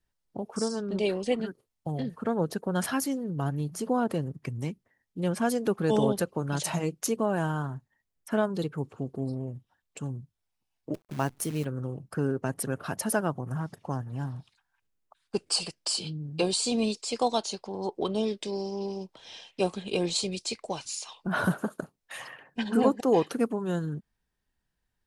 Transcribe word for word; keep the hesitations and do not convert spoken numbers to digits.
어, 그러면, 근데 그래, 요새는, 어, 응, 그러면 어쨌거나 사진 많이 찍어야 되겠네? 왜냐면 사진도 그래도 어, 어쨌거나 맞아. 잘 찍어야 사람들이 그거 보고 좀 오- 맛집 이름으로 그 맛집을 가, 찾아가거나 할 거 아니야. 그치, 그치. 음. 열심히 찍어가지고, 오늘도 여, 열심히 찍고 왔어. 그것도 어떻게 보면